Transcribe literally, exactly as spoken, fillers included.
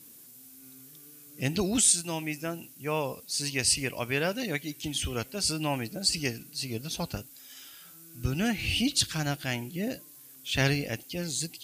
Endi u siz nomingizdan yo sizga sigir olib beradi yoki ikkinchi suratda siz nomingizdan sigir sigirni sotadi. Buni hech qanaqangi shariatga zid